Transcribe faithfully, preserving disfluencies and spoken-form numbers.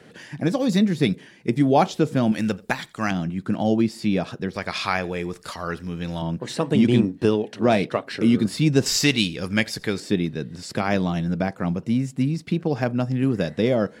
And it's always interesting. If you watch the film, in the background, you can always see a, there's like a highway with cars moving along. Or something you being can, built or right. structured. You can see the city of Mexico City, the, the skyline in the background. But these these people have nothing to do with that. They are